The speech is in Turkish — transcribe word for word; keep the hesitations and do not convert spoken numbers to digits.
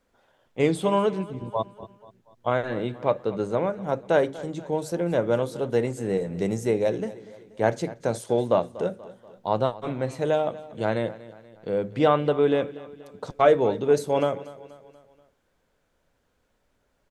En son onu dinledim. Aynen ilk patladığı zaman. Hatta ikinci konserimine ben o sıra Denizli'deydim. Denizli'ye geldi. Gerçekten sold attı. Adam mesela yani e, bir anda böyle kayboldu ve sonra